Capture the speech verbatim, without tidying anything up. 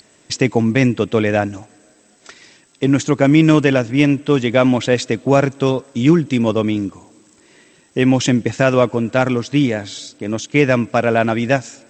este convento toledano. En nuestro camino del Adviento llegamos a este cuarto y último domingo. Hemos empezado a contar los días que nos quedan para la Navidad